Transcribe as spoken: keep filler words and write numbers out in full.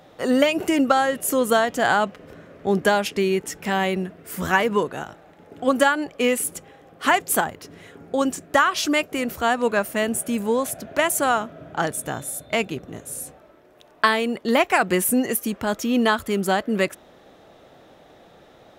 lenkt den Ball zur Seite ab und da steht kein Freiburger. Und dann ist Halbzeit. Und da schmeckt den Freiburger Fans die Wurst besser als das Ergebnis. Ein Leckerbissen ist die Partie nach dem Seitenwechsel